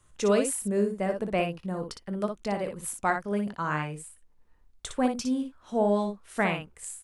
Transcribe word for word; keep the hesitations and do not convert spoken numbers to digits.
Joyce smoothed out the banknote and looked at it with sparkling eyes. Twenty whole francs.